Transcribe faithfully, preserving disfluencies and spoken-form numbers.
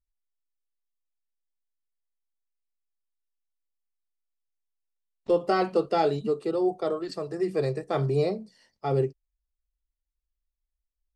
Total, total. Y yo quiero buscar horizontes diferentes también, a ver